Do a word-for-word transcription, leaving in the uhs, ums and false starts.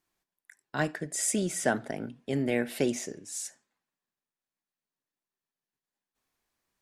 I could see something in their faces.